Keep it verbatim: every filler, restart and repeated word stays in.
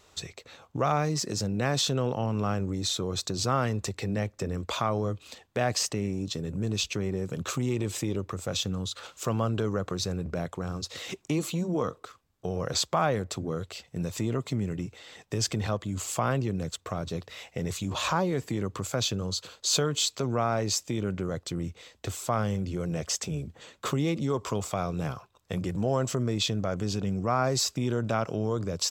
Rise is a national online resource designed to connect and empower backstage and administrative and creative theater professionals from underrepresented backgrounds. If you work or aspire to work in the theater community, this can help you find your next project. And if you hire theater professionals, search the Rise Theater Directory to find your next team. Create your profile now and get more information by visiting rise theater dot org. That's